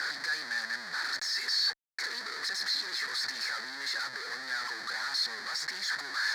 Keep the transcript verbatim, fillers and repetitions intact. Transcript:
Daj jménem Narcis, který byl přes příliš ostrý a výmyš, aby o nějakou krásnou pastýřku